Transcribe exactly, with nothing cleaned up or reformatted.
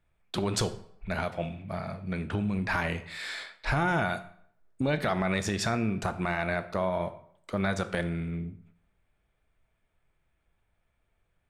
ทุกวันศุกร์นะครับผมหนึ่งทุ่มเมืองไทยถ้าเมื่อกลับมาในซีซั่นถัดมานะครับก็ก็น่าจะเป็น